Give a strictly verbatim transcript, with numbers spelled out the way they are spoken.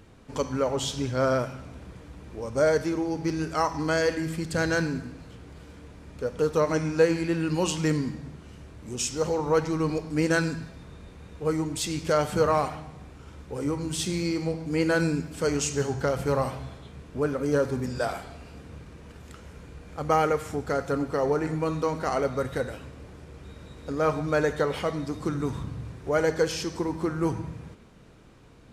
قبل عسرها وبادروا بالأعمال فتنا كقطع الليل المظلم يصبح الرجل مؤمنا ويمسي كافرا ويمسي مؤمنا فيصبح كافرا والعياذ بالله. أبا فكاتنك ولمن على بركة. اللهم لك الحمد كله ولك الشكر كله